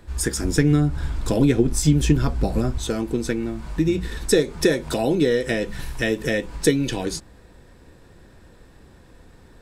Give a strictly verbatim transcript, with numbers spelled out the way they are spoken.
食神星啦，講嘢好尖酸刻薄啦，上官星啦，呢啲即係即係講嘢誒誒誒正財。